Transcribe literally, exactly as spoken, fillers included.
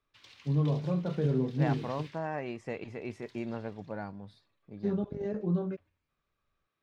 Uno lo afronta, pero lo Se mide. afronta y, se, y, se, y, se- y nos recuperamos. Y Sí, ya. uno mide, uno mide